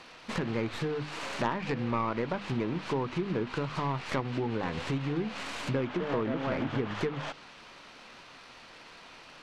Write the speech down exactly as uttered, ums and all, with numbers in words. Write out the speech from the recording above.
Thần ngày xưa đã rình mò để bắt những cô thiếu nữ cơ ho trong buôn làng phía dưới, nơi chúng tôi lúc nãy dừng chân.